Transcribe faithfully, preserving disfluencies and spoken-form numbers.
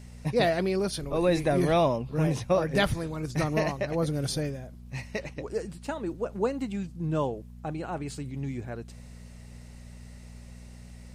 Yeah, I mean, listen. Or when it's done you, wrong. Right. Or definitely when it's done wrong. I wasn't going to say that. Tell me, when did you know? I mean, obviously you knew you had a